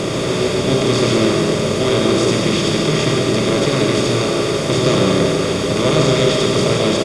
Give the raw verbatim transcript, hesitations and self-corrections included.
Вот высажены более двадцати тысяч цветущих и декоративных растений кустарными. Два раза меньше по сравнению с